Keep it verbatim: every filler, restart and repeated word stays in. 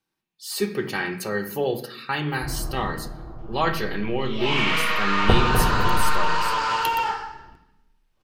Supergiants are evolved high-mass stars, larger and more luminous than main-sequence stars.